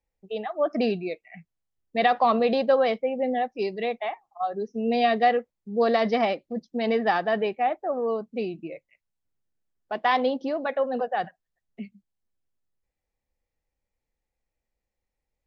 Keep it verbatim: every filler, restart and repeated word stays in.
कि ना वो थ्री इडियट है। मेरा कॉमेडी तो वैसे ही भी मेरा फेवरेट है, और उसमें अगर बोला जाए कुछ मैंने ज्यादा देखा है तो वो थ्री इडियट है। पता नहीं क्यों, बट वो मेरे को ज्यादा पसंद है।